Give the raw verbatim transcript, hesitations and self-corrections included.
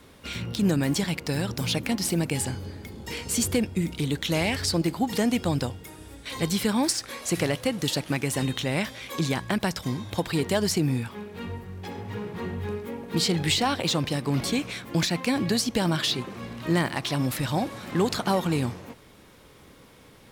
qui nomme un directeur dans chacun de ses magasins. Système U et Leclerc sont des groupes d'indépendants. La différence, c'est qu'à la tête de chaque magasin Leclerc, il y a un patron, propriétaire de ses murs. Michel Bouchard et Jean-Pierre Gontier ont chacun deux hypermarchés. L'un à Clermont-Ferrand, l'autre à Orléans.